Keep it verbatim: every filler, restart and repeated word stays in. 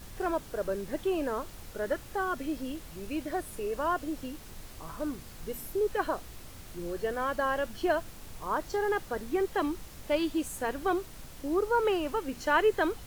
क्रमप्रबन्धकेन प्रदत्ताभिः विविधसेवाभिः अहं विस्मितः। योजनादारभ्य आचरणपर्यन्तं तैः सर्वं पूर्वमेव विचारितम्